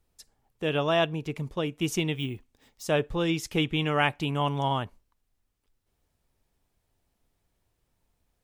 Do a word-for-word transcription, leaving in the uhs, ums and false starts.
that allowed me to complete this interview, so please keep interacting online.